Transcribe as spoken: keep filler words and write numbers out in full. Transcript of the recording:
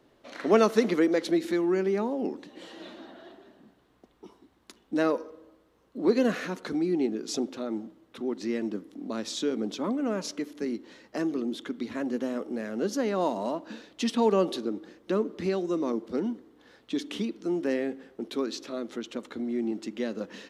And when I think of it, it makes me feel really old. Now, we're going to have communion at some time towards the end of my sermon, so I'm going to ask if the emblems could be handed out now. And as they are, just hold on to them. Don't peel them open. Just keep them there until it's time for us to have communion together.